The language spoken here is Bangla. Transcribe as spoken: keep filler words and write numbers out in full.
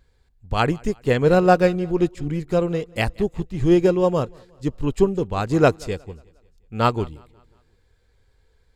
বাড়িতে ক্যামেরা লাগাইনি বলে চুরির কারণে এত ক্ষতি হয়ে গেল আমার যে প্রচণ্ড বাজে লাগছে এখন। নাগরিক